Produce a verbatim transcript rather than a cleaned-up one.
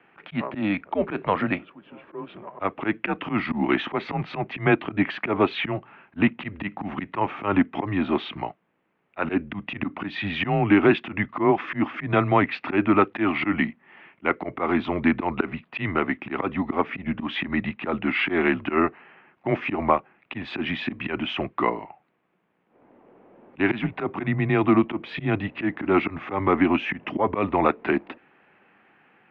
qui était complètement gelé. Après quatre jours et soixante centimètres d'excavation, l'équipe découvrit enfin les premiers ossements. À l'aide d'outils de précision, les restes du corps furent finalement extraits de la terre gelée. La comparaison des dents de la victime avec les radiographies du dossier médical de Cher Elder confirma qu'il s'agissait bien de son corps. Les résultats préliminaires de l'autopsie indiquaient que la jeune femme avait reçu trois balles dans la tête.